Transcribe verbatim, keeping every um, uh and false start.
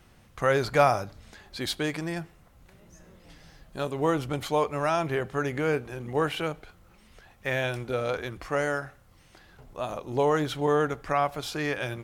Praise God. Is he speaking to you? You know, the word's been floating around here pretty good in worship and uh, in prayer. Uh, Lori's word of prophecy and